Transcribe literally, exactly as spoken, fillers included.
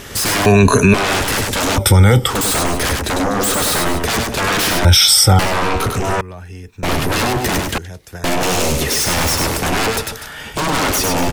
hatvanöt huszonkettő huszonkettő számunk nulla hét negyvenkettő hetvennégy százhetvenöt